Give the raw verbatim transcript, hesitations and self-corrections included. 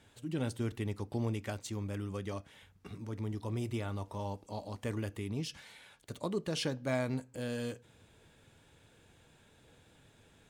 Ugyanez történik a kommunikáción belül, vagy, a, vagy mondjuk a médiának a, a, a területén is. Tehát adott esetben